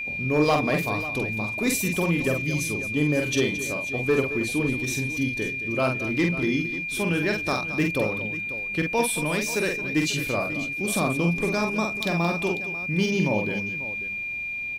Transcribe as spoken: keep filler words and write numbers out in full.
non l'ha mai fatto, ma questi toni di avviso di emergenza, ovvero quei suoni che sentite durante il gameplay, sono in realtà dei toni che possono essere decifrati usando un programma chiamato Minimodem.